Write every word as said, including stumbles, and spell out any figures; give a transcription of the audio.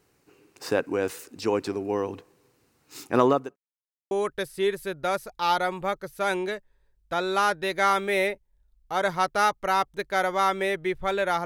set with Joy to the World. And I love that. Coat शीर्ष दस आरंभक संग तल्लादेगा में अर्हता प्राप्त करबा में विफल रह